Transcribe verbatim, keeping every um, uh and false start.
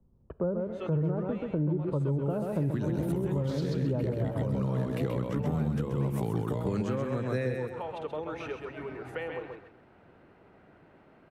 पर कर्नाटिक संगीत पदों का संकलन किया गया है। Buongiorno a te.